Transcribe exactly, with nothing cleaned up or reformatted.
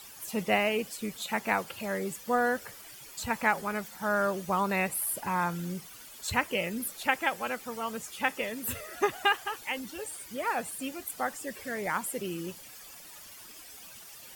today to check out Carrie's work, check out one of her wellness um, check-ins, check out one of her wellness check-ins, and just, yeah, see what sparks your curiosity.